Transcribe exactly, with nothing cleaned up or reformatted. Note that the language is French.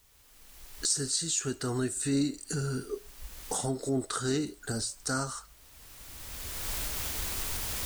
Celle-ci souhaite en effet euh, rencontrer la star